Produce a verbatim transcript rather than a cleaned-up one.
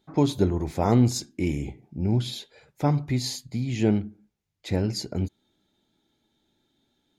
Campus da lur uffants e nus fan piss dischan ch'els ans